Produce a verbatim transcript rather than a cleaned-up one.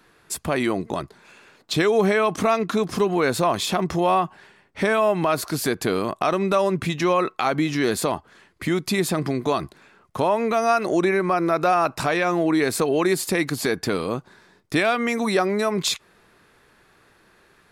스파 이용권, 제오 헤어 프랑크 프로보에서 샴푸와 헤어 마스크 세트, 아름다운 비주얼 아비주에서 뷰티 상품권, 건강한 오리를 만나다 다양 오리에서 오리 스테이크 세트, 대한민국 양념치킨